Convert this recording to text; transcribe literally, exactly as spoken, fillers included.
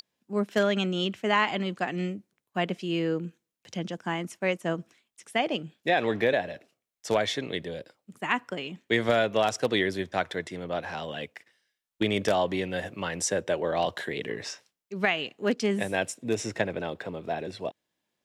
we're filling a need for that, and we've gotten quite a few potential clients for it. So it's exciting. Yeah, and we're good at it. So why shouldn't we do it? Exactly. We've uh, the last couple of years, we've talked to our team about how like we need to all be in the mindset that we're all creators. Right, which is... And that's this is kind of an outcome of that as well.